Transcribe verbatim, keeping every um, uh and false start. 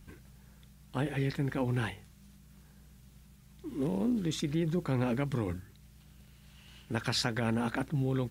ay ayatan ka unay. Noon, desidido ka nga agabroad. Nakasagana ak at mulong